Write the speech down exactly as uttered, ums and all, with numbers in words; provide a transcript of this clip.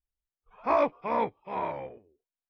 Ho, ho, ho!